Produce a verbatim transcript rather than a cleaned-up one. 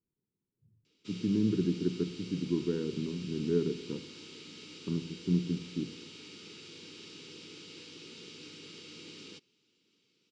Tutti i membri dei tre partiti di governo, nelle realtà, hanno sostenuto il sì.